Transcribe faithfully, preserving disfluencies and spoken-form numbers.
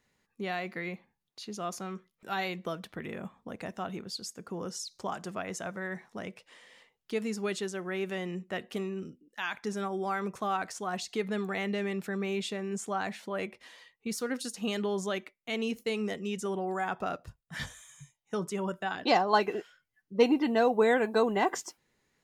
Yeah, I agree. She's awesome. I loved Purdue. Like, I thought he was just the coolest plot device ever. Like, give these witches a raven that can act as an alarm clock slash give them random information slash like he sort of just handles like anything that needs a little wrap up. He'll deal with that. Yeah, like they need to know where to go next.